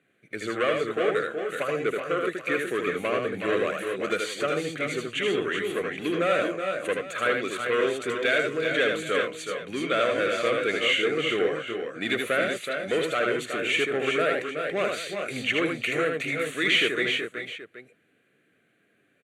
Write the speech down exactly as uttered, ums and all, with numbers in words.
is around the corner. Find the perfect gift for the mom in your life with a stunning piece of jewelry from Blue Nile. From timeless pearls to dazzling gemstones, Blue Nile has something she'll adore. Need it fast? Most items can ship overnight. Plus, enjoy guaranteed free shipping.